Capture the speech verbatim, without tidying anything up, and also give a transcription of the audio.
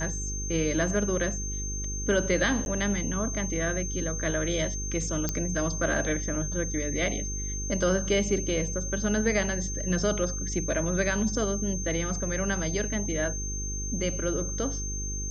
eh, las verduras, pero te dan una menor cantidad de kilocalorías que son los que necesitamos para realizar nuestras actividades diarias. Entonces, quiere decir que estas personas veganas, nosotros, si fuéramos veganos todos, necesitaríamos comer una mayor cantidad de productos